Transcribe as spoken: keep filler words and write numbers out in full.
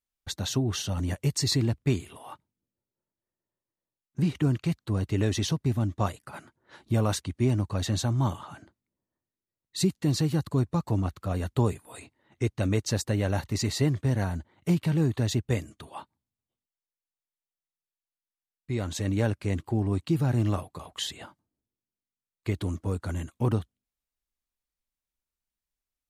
vasta suussaan ja etsi sille piiloa. Vihdoin kettuäiti löysi sopivan paikan ja laski pienokaisensa maahan. Sitten se jatkoi pakomatkaa ja toivoi, että metsästäjä lähtisi sen perään eikä löytäisi pentua. Pian sen jälkeen kuului kiväärin laukauksia. Ketun poikanen odotti.